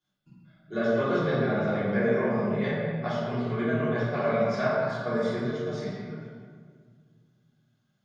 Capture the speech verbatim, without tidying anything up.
Les flotes més grans de l'Imperi Romà d'Orient es construïren només per realitzar expedicions específiques.